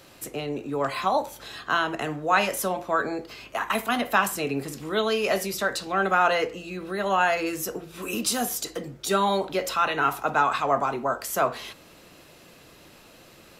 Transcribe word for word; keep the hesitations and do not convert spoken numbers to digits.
in your health um, and why it's so important. I find it fascinating because really, as you start to learn about it, you realize we just don't get taught enough about how our body works. So